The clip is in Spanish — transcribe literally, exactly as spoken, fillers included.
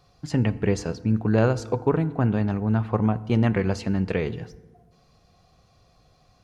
Entre empresas vinculadas ocurren cuando en alguna forma tienen relación entre ellas.